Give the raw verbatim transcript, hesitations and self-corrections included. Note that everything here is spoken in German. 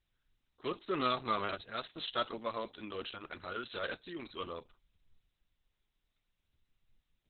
Kurz danach nahm er als erstes Stadtoberhaupt in Deutschland ein halbes Jahr Erziehungsurlaub.